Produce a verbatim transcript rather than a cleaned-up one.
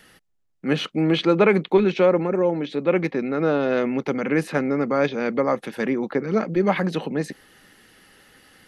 مش مش لدرجة كل شهر مرة، ومش لدرجة ان انا متمرسها ان انا بقى بلعب في فريق وكده، لا بيبقى حجز خماسي.